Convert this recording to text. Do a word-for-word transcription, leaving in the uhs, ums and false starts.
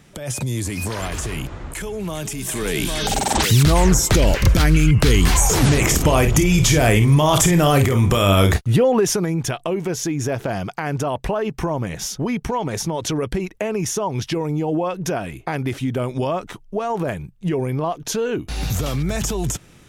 Best music variety. Cool ninety-three. Non-stop banging beats. Mixed by D J Martin Eigenberg. You're listening to Overseas F M and our play promise. We promise not to repeat any songs during your work day. And if you don't work, well then, you're in luck too. The Metal... T-